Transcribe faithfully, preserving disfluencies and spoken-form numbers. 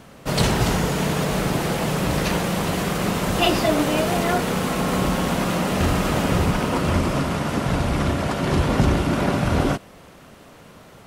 Okay, so we hear me now?